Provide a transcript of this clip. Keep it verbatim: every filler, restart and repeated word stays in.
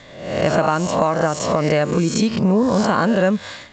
Der Verband fordert von der Politik nun unter anderem,